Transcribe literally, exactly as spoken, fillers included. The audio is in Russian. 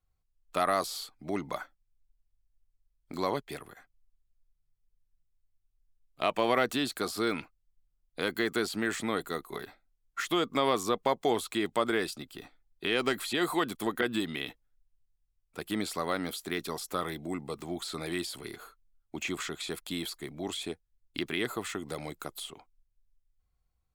Тарас Бульба. Глава первая. «А поворотись-ка, сын, экой ты смешной какой. Что это на вас за поповские подрясники? Эдак все ходят в академии?» Такими словами встретил старый Бульба двух сыновей своих, учившихся в Киевской бурсе и приехавших домой к отцу.